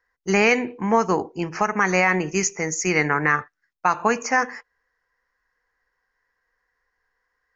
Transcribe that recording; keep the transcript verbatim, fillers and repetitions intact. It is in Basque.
Lehen modu informalean iristen ziren hona, bakoitza